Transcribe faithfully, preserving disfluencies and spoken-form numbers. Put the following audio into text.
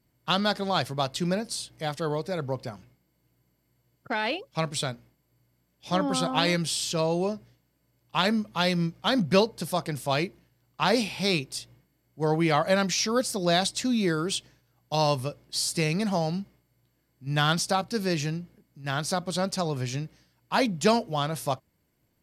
I'm not going to lie. For about two minutes after I wrote that, I broke down. Crying? one hundred percent. one hundred percent. Aww. I am so... I'm I'm I'm built to fucking fight. I hate where we are. And I'm sure it's the last two years of staying at home, nonstop division, nonstop was on television. I don't want to fuck